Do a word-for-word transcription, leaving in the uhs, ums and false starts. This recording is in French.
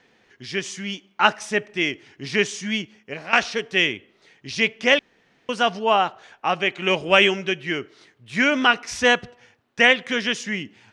Je suis accepté, je suis racheté. J'ai quelque chose à voir avec le royaume de Dieu. Dieu m'accepte tel que je suis.